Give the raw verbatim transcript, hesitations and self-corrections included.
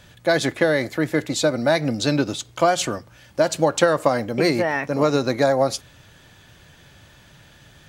Guys are carrying three fifty-seven Magnums into the classroom. That's more terrifying to me exactly. than whether the guy wants